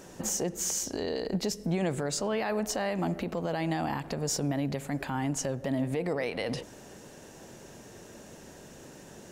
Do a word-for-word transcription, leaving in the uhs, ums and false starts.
It's, it's uh, just universally, I would say, among people that I know, activists of many different kinds have been invigorated